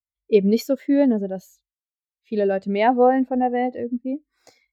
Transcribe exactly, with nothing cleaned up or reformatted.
eben nicht so fühlen, also dass viele Leute mehr wollen von der Welt irgendwie.